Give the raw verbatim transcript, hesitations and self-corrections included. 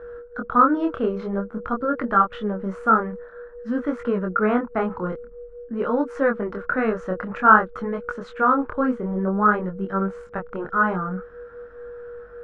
Upon the occasion of the public adoption of his son, Xuthus gave a grand banquet. The old servant of Creusa contrived to mix a strong poison in the wine of the unsuspecting Ion.